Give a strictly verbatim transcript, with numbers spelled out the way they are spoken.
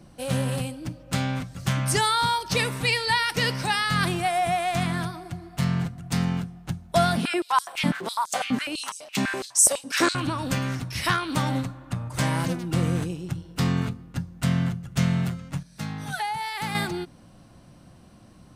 Don't you feel like a crying? Well, here I am, baby. So come on, come on, cry to me.